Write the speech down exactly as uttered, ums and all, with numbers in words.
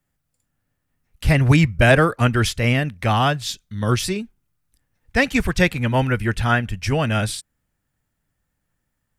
Can we better understand God's mercy? Thank you for taking a moment of your time to join us.